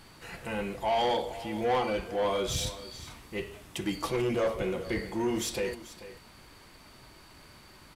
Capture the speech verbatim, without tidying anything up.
And all he wanted was it to be cleaned up and the big grooves taken.